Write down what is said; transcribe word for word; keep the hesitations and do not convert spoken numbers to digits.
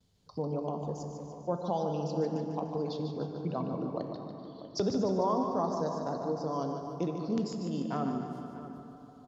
colonial office or colonies where the populations were predominantly white. So this is a long process that goes on. It includes the um,